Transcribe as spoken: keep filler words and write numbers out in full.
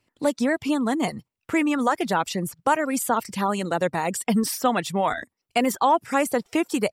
like European linen, premium luggage options, buttery soft Italian leather bags, and so much more. And is all priced at fifty to